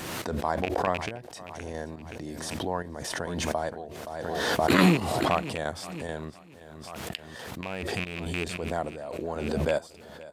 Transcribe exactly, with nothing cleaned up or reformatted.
the Bible Project and the Exploring My Strange Bible podcast, and in my opinion, he is without a doubt one of the best